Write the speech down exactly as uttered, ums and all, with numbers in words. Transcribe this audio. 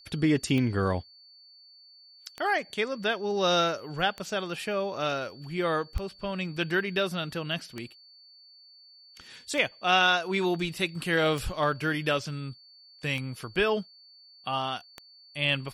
to be a teen girl. All right, Caleb, that will uh, wrap us out of the show. Uh, we are postponing The Dirty Dozen until next week. So yeah, uh, we will be taking care of our Dirty Dozen thing for Bill. Uh, and